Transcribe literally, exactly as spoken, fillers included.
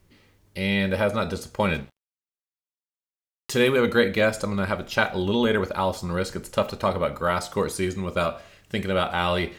and it has not disappointed. Today we have a great guest. I'm going to have a chat a little later with Allison Risk. It's tough to talk about grass court season without thinking about Allie.